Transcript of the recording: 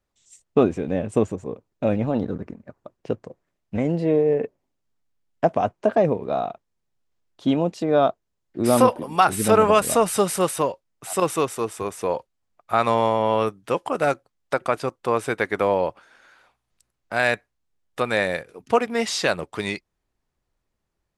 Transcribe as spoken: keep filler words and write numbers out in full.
そうですよね。そうそうそう。だから日本にいた時に、やっぱ、ちょっと、年中、やっぱあったかい方が気持ちが上向そう、まあ、くんですよ、自それは、分の中では。そうそうそうそう。そうそうそうそうそう。あのーどこだったかちょっと忘れたけど、えーっとね、ポリネシアの国